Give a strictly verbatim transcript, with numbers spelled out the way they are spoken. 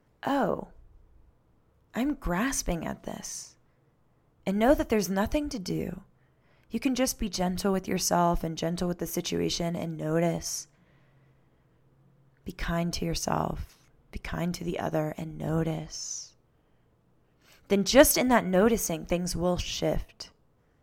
oh, I'm grasping at this. And know that there's nothing to do. You can just be gentle with yourself and gentle with the situation and notice. Be kind to yourself. Be kind to the other and notice. Then just in that noticing, things will shift.